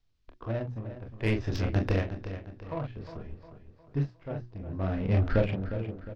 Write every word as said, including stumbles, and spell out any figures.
glancing at the faces of the dead, cautiously, distrusting my impression.